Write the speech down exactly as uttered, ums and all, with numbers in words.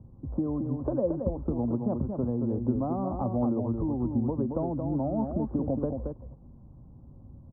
Météo du soleil pour ce vendredi, un peu de soleil demain, avant le retour du mauvais temps dimanche, météo complète.